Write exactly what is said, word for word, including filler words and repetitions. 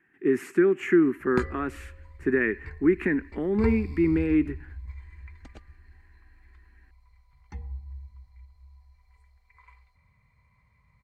is still true for us today. We can only be made